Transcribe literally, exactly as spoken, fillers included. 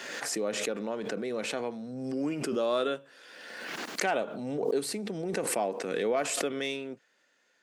eu acho que era o nome também, eu achava muito da hora. Cara, eu sinto muita falta. Eu acho também